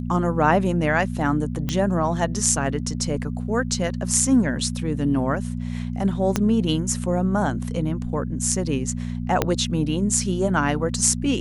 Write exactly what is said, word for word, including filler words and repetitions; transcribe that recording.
On arriving there, I found that the general had decided to take a quartet of singers through the north and hold meetings for a month in important cities, at which meetings he and I were to speak.